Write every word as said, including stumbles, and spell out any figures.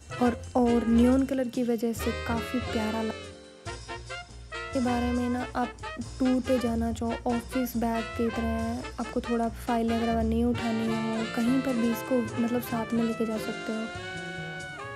और और neon colour की वजह से काफ़ी प्यारा लगा। के बारे में ना आप टूर पे जाना चाहो, ऑफिस बैग की तरह, आपको थोड़ा फाइलें वगैरह नहीं उठानी हो, कहीं पर भी इसको मतलब साथ में लेके जा सकते हो।